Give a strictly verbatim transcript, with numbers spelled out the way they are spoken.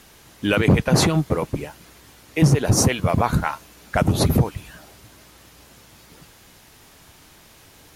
La vegetación propia es de la selva baja caducifolia.